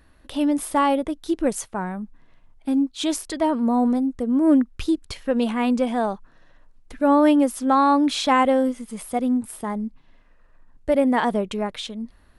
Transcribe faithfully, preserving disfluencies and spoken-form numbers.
came inside the keeper's farm, and just at that moment the moon peeped from behind a hill, throwing its long shadow through the setting sun, but in the other direction.